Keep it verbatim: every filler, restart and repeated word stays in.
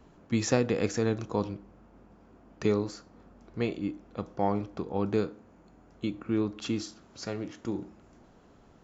besides the excellent cocktails make IT A point to order IT grilled cheese sandwiches too